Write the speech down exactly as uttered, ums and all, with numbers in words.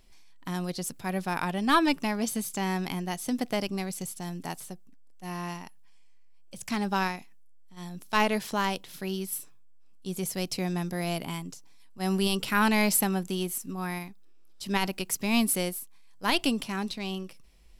um, which is a part of our autonomic nervous system, and that sympathetic nervous system, that's the, that it's kind of our um, fight or flight, freeze, easiest way to remember it. And when we encounter some of these more traumatic experiences, like encountering